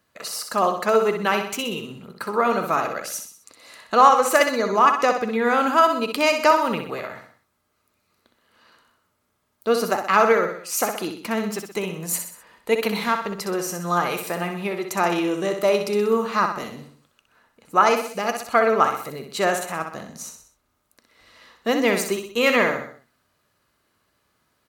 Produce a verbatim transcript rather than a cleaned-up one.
It's called covid nineteen, coronavirus. And all of a sudden you're locked up in your own home and you can't go anywhere. Those are the outer sucky kinds of things that can happen to us in life. And I'm here to tell you that they do happen. Life, that's part of life, and it just happens. Then there's the inner